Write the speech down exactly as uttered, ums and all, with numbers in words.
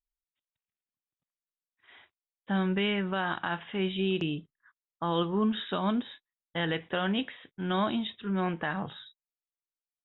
També va afegir-hi alguns sons electrònics no instrumentals.